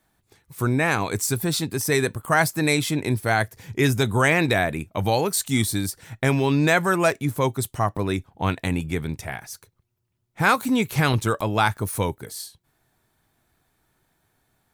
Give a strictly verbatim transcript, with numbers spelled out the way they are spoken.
For now, it's sufficient to say that procrastination, in fact, is the granddaddy of all excuses and will never let you focus properly on any given task. How can you counter a lack of focus?